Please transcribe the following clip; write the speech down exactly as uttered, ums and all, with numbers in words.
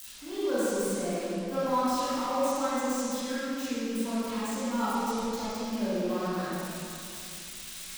Needless to say, the monster always finds a secure retreat before casting off into protecting coating armor.